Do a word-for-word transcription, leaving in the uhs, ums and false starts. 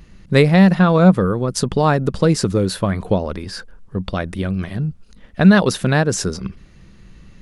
"They had, however, what supplied the place of those fine qualities," replied the young man, "and that was fanaticism."